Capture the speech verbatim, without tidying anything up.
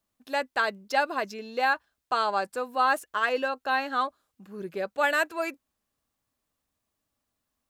घरांतल्या ताज्ज्या भाजिल्ल्या पावाचो वास आयलो काय हांव भुरगेपणांत वयत